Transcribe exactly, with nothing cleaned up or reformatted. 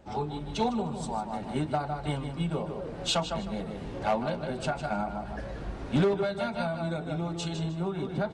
ဘုန်းကြီးကျိုးလွန်စွာနဲ့ရေးသားတင်ပြီးတော့ရှောက်တင်ခဲ့တယ်ဒါကိုလည်းပဲချခံရမှာဒီလိုပဲချခံပြီးတော့ဒီလိုအခြေအနေမျိုးတွေထပ်